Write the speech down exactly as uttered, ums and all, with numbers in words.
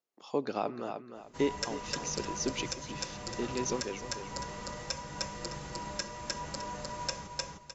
programme et en fixe les objectifs et les engagements.